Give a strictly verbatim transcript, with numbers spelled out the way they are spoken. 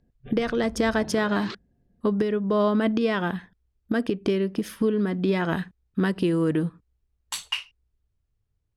Dek lacakacaka obedo boo madyaka ma kitedo ki ful madyaka ma kiodo.